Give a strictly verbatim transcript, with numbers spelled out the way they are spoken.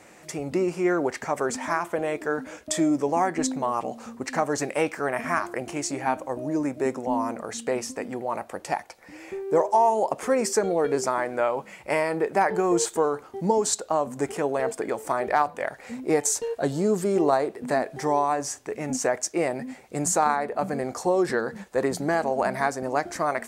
fifteen D here, which covers half an acre, to the largest model, which covers an acre and a half in case you have a really big lawn or space that you want to protect. They're all a pretty similar design though, and that goes for most of the kill lamps that you'll find out there. It's a U V light that draws the insects in inside of an enclosure that is metal and has an electronic